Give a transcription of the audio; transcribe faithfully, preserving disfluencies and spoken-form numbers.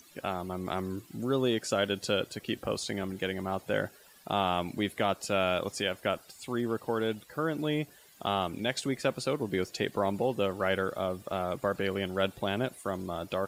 Um, I'm I'm really excited to to keep posting them and getting them out there. Um, we've got uh, let's see, I've got three recorded currently. Um, next week's episode will be with Tate Brumble, the writer of uh, Barbalian Red Planet from uh, Dark